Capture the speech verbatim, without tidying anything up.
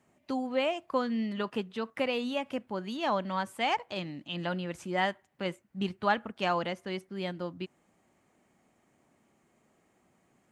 tuve con lo que yo creía que podía o no hacer en, en la universidad, pues virtual, porque ahora estoy estudiando